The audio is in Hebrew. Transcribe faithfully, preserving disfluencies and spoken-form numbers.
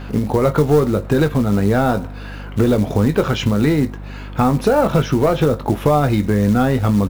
עם כל הכבוד לטלפון הנייד ולמכונית החשמלית, ההמצאה החשובה של התקופה היא בעיניי המגנומטר.